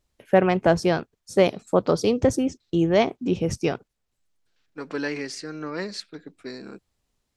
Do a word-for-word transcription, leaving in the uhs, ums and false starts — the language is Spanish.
Fermentación. C, fotosíntesis y D, digestión. No, pues la digestión no es, porque pues no.